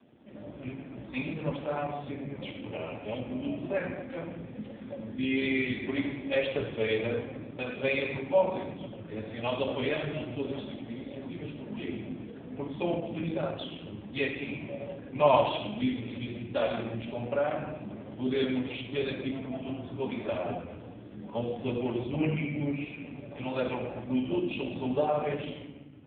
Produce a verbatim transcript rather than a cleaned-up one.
ainda não está a ser explorado, é um produto certo. E por isso, esta feira vem a propósito. É assim, nós apoiamos todas as iniciativas, porquê? Porque são oportunidades. E é assim, nós, visitários, comprar, podemos ter aqui produtos de qualidade, com sabores únicos, que não levam produtos, são saudáveis.